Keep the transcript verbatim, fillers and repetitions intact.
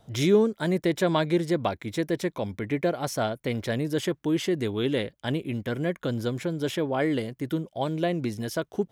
Xeon आनी तेच्या मागीर जे बाकीचे तेचे कॉम्पिटिटर आसा तेंच्यांनी जशे पयशे देंवयले आनी इंटरनॅट कन्जम्पशन जशें वाडलें तितूंत ऑनलायन बिझनॅसाक खूब